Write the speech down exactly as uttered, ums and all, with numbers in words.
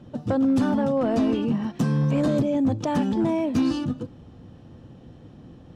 Another way, feel it in the darkness.